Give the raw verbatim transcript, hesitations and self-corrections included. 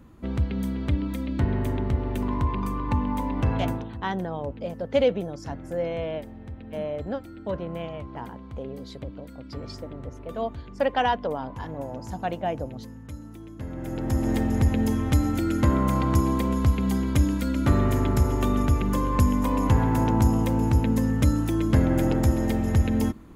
あの、えーと、テレビの撮影のコーディネーターっていう仕事をこっちでしてるんですけど、それからあとはあのサファリガイドもして